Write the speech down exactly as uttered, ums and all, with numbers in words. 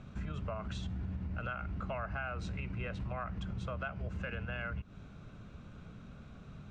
fuse box, and that car has A B S marked, so that will fit in there.